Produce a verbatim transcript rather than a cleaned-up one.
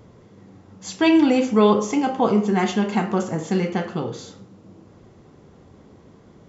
Springleaf Road Singapore International Campus and Seletar Close